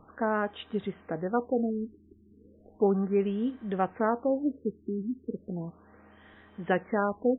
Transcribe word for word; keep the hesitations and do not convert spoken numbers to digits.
čtyři sta devatenáct, pondělí dvacátého šestého srpna. Začátek